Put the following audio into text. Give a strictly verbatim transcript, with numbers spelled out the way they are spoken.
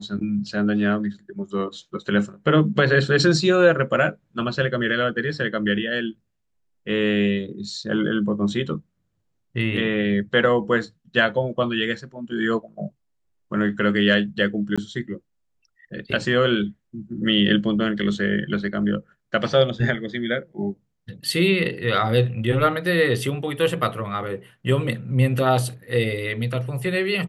se han, se han dañado mis últimos dos, dos teléfonos. Pero pues es, es sencillo de reparar, nada más se le cambiaría la batería, se le cambiaría el, eh, el, el botoncito. Sí, Eh, pero pues ya como cuando llegue a ese punto, yo digo como, bueno, yo creo que ya, ya cumplió su ciclo. Eh, ha sí. sido el, mi, el punto en el que los he, los he cambiado. ¿Te ha pasado, no sé, algo similar? O- Sí, eh, a ver, yo realmente sigo un poquito ese patrón. A ver, yo mi- mientras, eh, mientras funcione bien,